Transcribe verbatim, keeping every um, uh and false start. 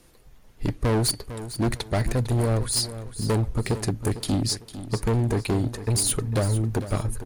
He paused, looked back at the house, then pocketed the keys, opened the gate and strode down the path.